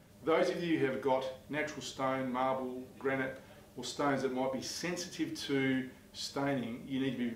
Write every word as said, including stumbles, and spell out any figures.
Those of you who have got natural stone, marble, granite or stones that might be sensitive to staining, you need to be